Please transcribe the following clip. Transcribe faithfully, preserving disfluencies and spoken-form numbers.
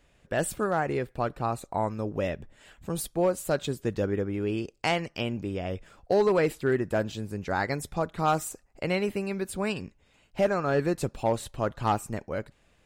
best variety of podcasts on the web, from sports such as the W W E and N B A, all the way through to Dungeons and Dragons podcasts and anything in between. Head on over to pulse podcast network